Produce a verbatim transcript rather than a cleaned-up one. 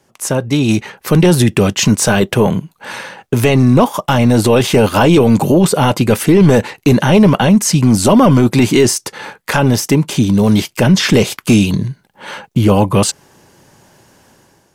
D. von der Süddeutschen Zeitung. Wenn noch eine solche Reihung großartiger Filme in einem einzigen Sommer möglich ist, kann es dem Kino nicht ganz schlecht gehen. Jorgos